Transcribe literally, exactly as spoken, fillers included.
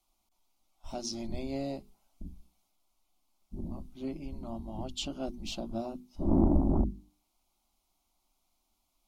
هزینه مبر این نامه ها چقدر می شود؟